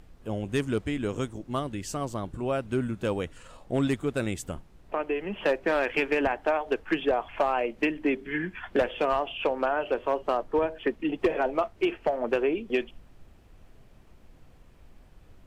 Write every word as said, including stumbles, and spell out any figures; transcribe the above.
ont développé le regroupement des sans-emploi de l'Outaouais. On l'écoute à l'instant. La pandémie, ça a été un révélateur de plusieurs failles. Dès le début, l'assurance chômage, l'assurance emploi s'est littéralement effondrée. Il y a du